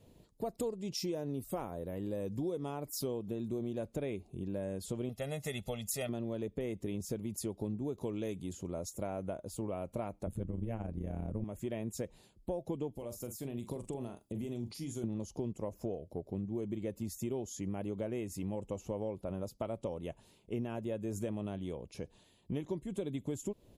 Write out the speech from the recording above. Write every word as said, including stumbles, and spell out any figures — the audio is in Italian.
quattordici anni fa, era il due marzo del duemilatré, il sovrintendente di polizia Emanuele Petri, in servizio con due colleghi sulla strada, sulla tratta ferroviaria Roma-Firenze, poco dopo la stazione di Cortona viene ucciso in uno scontro a fuoco con due brigatisti rossi, Mario Galesi, morto a sua volta nella sparatoria, e Nadia Desdemona Lioce. Nel computer di quest'ultimo